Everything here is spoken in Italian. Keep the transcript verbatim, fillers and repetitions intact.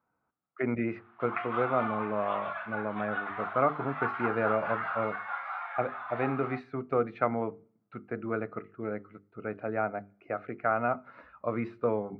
Quindi quel problema non l'ho non l'ho mai avuto. Però comunque sì, è vero, ho ho ave avendo vissuto, diciamo, tutte e due le culture, cultura italiana che africana, ho visto